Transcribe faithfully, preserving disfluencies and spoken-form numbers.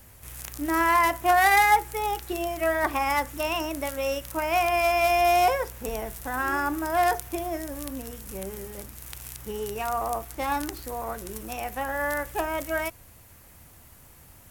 My persecutor has gained the request, his promise to me good. He often swore he never could rest.